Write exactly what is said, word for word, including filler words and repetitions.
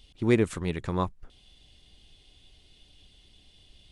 He waited for me to come up.